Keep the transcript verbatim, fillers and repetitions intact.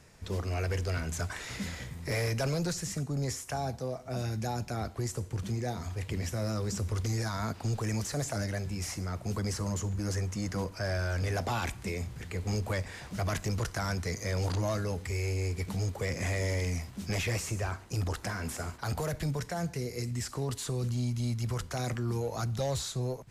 Torno alla perdonanza. Eh, dal momento stesso in cui mi è stata eh, data questa opportunità, perché mi è stata data questa opportunità, comunque l'emozione è stata grandissima, comunque mi sono subito sentito eh, nella parte, perché comunque una parte importante è un ruolo che, che comunque eh, necessita importanza. Ancora più importante è il discorso di, di, di portarlo addosso